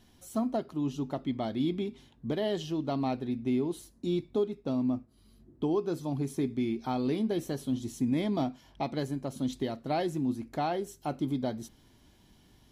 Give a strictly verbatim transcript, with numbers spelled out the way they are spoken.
Santa Cruz do Capibaribe, Brejo da Madre Deus e Toritama. Todas vão receber, além das sessões de cinema, apresentações teatrais e musicais, atividades